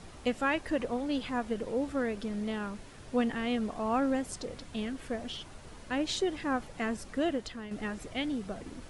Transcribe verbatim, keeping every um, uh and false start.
If I could only have it over again now, when I am all rested and fresh, I should have as good a time as anybody.